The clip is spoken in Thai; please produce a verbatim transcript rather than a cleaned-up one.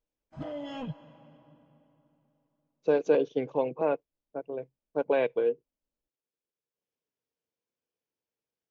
ใช่ใช่คิงคองภาคภาคแรกภาคแรกเลย